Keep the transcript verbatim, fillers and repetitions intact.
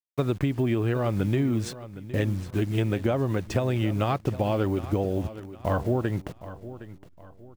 of the people you'll hear on the news and in the government telling you not to bother with gold are hoarding.